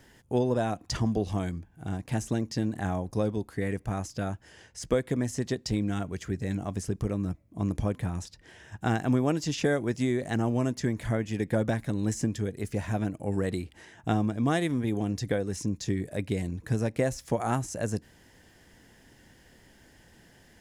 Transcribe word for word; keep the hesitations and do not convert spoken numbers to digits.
all about Tumble Home. Uh, Cass Langton, our global creative pastor, spoke a message at Team Night, which we then obviously put on the on the podcast. Uh, and we wanted to share it with you, and I wanted to encourage you to go back and listen to it if you haven't already. Um, it might even be one to go listen to again, because I guess for us as a